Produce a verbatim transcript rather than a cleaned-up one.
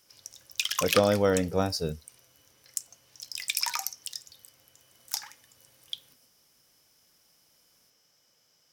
A guy wearing glasses.